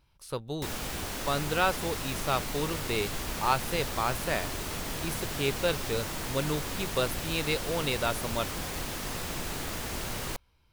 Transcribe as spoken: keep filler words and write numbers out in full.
सबूत पंदरां सौ ईसा पूर्व दे आस्सै-पास्सै इस खेतर च मनुक्खी बस्तियें दे होने दा समर्थन